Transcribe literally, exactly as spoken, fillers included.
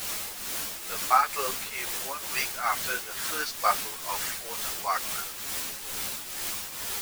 The battle came one week after the First Battle of Fort Wagner.